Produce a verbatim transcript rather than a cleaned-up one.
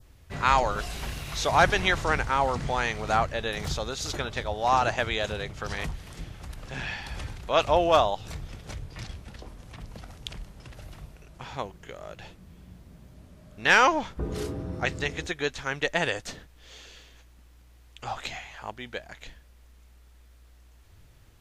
hour. So I've been here for an hour playing without editing, so this is going to take a lot of heavy editing for me. But, oh well. Oh, God. Now, I think it's a good time to edit. Okay, I'll be back.